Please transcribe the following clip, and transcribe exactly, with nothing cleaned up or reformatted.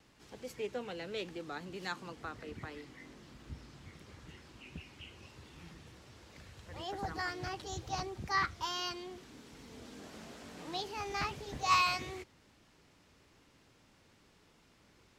At least dito malamig, di ba? Hindi na ako magpapaypay. May huda na chicken kain. May sana chicken.